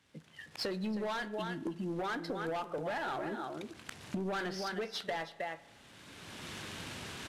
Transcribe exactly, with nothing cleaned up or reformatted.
So you so want, you want you, if you want you to want walk, to walk around, around, you want to switch back back.